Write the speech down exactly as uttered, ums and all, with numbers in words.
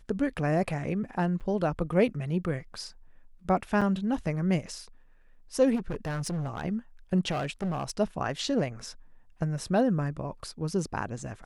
The bricklayer came and pulled up a great many bricks, but found nothing amiss. So he put down some lime and charged the master five shillings, and the smell in my box was as bad as ever.